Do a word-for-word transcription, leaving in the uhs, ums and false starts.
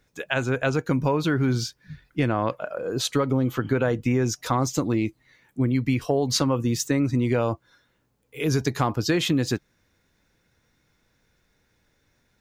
as a as a composer who's, you know, uh, struggling for good ideas constantly, when you behold some of these things and you go, is it the composition? Is it